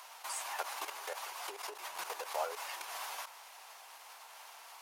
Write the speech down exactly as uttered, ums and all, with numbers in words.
have been replicated in the laboratory.